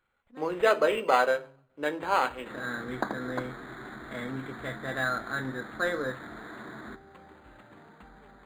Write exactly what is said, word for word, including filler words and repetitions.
मुंहिंजा ॿई ॿार नंढा आहिनि. Uh, recently, and you can check that out on the playlist.